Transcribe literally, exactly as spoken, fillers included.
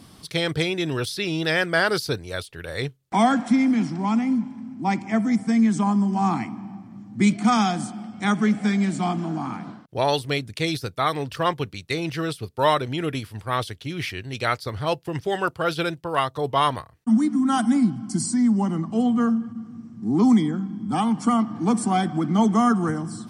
campaigned in Racine and Madison yesterday. Our team is running like everything is on the line because everything is on the line. Walz made the case that Donald Trump would be dangerous with broad immunity from prosecution. He got some help from former President Barack Obama. We do not need to see what an older, loonier Donald Trump looks like with no guardrails.